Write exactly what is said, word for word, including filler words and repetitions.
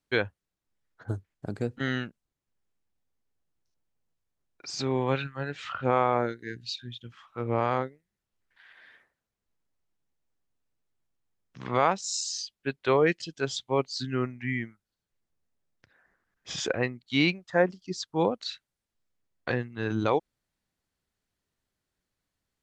Okay. Danke. Mm, so, was ist meine Frage? Was will ich noch fragen? Was bedeutet das Wort Synonym? Ist es ein gegenteiliges Wort? Eine Laut?